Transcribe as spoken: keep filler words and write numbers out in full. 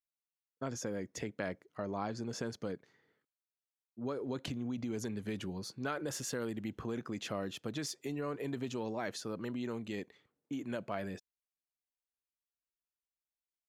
not to say like take back our lives in a sense, but what what can we do as individuals? Not necessarily to be politically charged, but just in your own individual life, so that maybe you don't get eaten up by this.